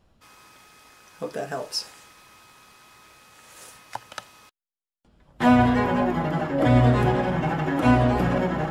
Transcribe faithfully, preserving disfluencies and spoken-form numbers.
Hope that helps.